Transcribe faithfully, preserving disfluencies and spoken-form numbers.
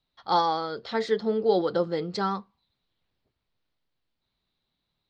呃，他是通过我的文章。